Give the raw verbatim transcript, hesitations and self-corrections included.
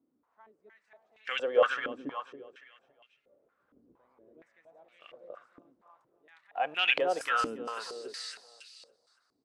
There we go. I'm not against this.